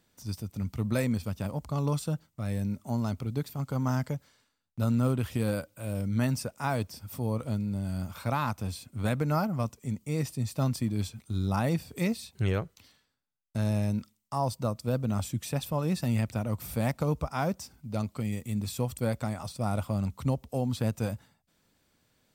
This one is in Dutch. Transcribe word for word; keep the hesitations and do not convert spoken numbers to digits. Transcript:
dus dat er een probleem is wat jij op kan lossen, waar je een online product van kan maken, dan nodig je uh, mensen uit voor een uh, gratis webinar, wat in eerste instantie dus live is. Ja. En als dat webinar succesvol is en je hebt daar ook verkopen uit, dan kun je in de software kan je als het ware gewoon een knop omzetten